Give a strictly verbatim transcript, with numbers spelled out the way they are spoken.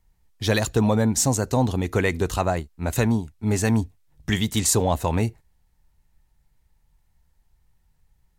J'alerte moi-même sans attendre mes collègues de travail, ma famille, mes amis. Plus vite ils seront informés,